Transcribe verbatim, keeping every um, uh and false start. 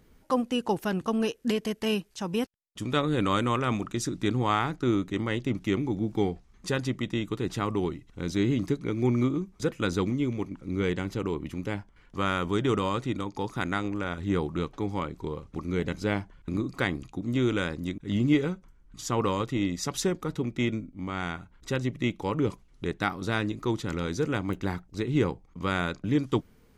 Công ty cổ phần công nghệ đê tê tê cho biết. Chúng ta có thể nói nó là một cái sự tiến hóa từ cái máy tìm kiếm của Google. ChatGPT có thể trao đổi dưới hình thức ngôn ngữ rất là giống như một người đang trao đổi với chúng ta. Và với điều đó thì nó có khả năng là hiểu được câu hỏi của một người đặt ra, ngữ cảnh cũng như là những ý nghĩa. Sau đó thì sắp xếp các thông tin mà ChatGPT có được để tạo ra những câu trả lời rất là mạch lạc, dễ hiểu và liên tục.